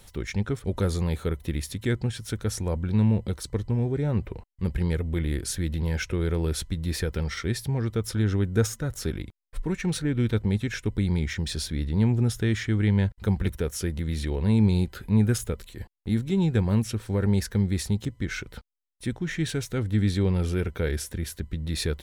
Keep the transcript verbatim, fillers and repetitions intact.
источников указанные характеристики относятся к ослабленному экспортному варианту. Например, были сведения, что эр эл эс пятьдесят эн шесть может отслеживать до ста целей. Впрочем, следует отметить, что по имеющимся сведениям в настоящее время комплектация дивизиона имеет недостатки. Евгений Доманцев в армейском вестнике пишет: текущий состав дивизиона зэ эр ка эс триста пятьдесят